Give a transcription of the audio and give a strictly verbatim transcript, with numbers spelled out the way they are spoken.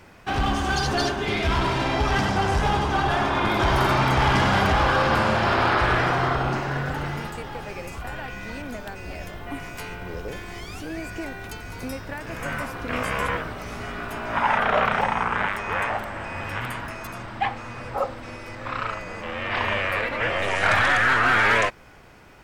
Regresar aquí me da miedo. ¿Miedo? Sí, es que me trae recuerdos tristes.